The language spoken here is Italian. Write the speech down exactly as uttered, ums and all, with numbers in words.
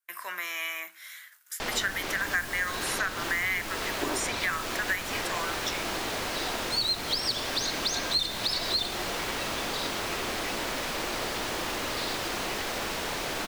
come specialmente la carne rossa non è proprio consigliata dai dietologi.